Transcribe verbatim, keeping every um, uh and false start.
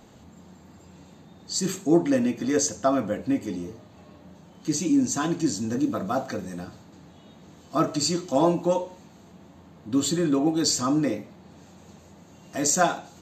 सिर्फ वोट लेने के लिए, सत्ता में बैठने के लिए किसी इंसान की जिंदगी बर्बाद कर देना और किसी कौम को दूसरे लोगों के सामने ऐसा